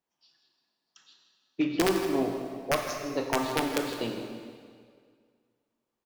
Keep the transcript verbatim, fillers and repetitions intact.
We don't know what's in the confounded thing.